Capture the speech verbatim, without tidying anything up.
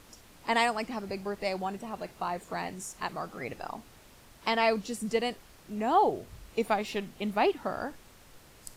And I don't like to have a big birthday. I wanted to have like five friends at Margaritaville. And I just didn't know if I should invite her.